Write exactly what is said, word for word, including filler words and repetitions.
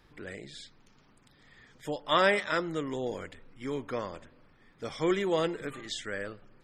blaze? For I am the Lord, your God, the Holy One of Israel,